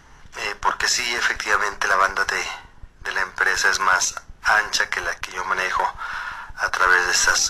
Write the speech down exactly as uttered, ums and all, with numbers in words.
Eh, porque sí, efectivamente la banda de, de la empresa es más ancha que la que yo manejo a través de esas